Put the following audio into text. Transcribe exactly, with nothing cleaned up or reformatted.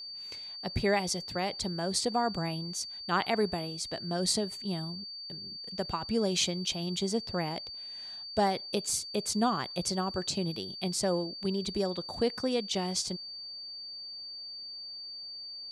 appear as a threat to most of our brains, not everybody's, but most of, you know, the population, change is a threat, but it's it's not. It's an opportunity. And so we need to be able to quickly adjust. And